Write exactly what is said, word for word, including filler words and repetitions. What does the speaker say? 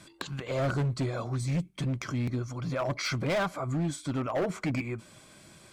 Während der Hussitenkriege wurde der Ort schwer verwüstet und aufgegeben.